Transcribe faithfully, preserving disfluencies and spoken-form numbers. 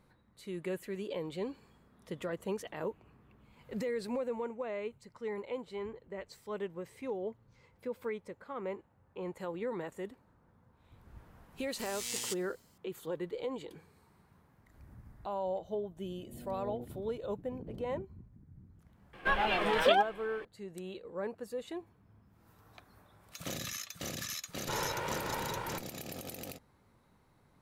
to go through the engine to dry things out. There's more than one way to clear an engine that's flooded with fuel. Feel free to comment and tell your method. Here's how to clear a flooded engine. I'll hold the throttle fully open again. Move the lever to the run position.